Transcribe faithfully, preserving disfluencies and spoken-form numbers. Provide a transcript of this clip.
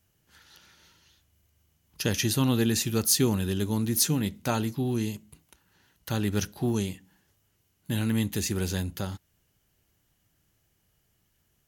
Cioè ci sono delle situazioni, delle condizioni tali cui, tali per cui nella mente si presenta